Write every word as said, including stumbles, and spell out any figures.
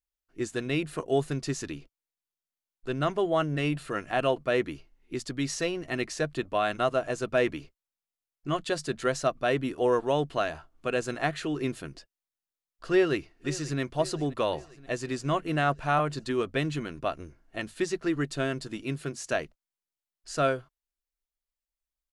is the need for authenticity. The number one need for an adult baby is to be seen and accepted by another as a baby. Not just a dress-up baby or a role player, but as an actual infant. Clearly, this is an impossible goal, as it is not in our power to do a Benjamin Button and physically return to the infant state. So,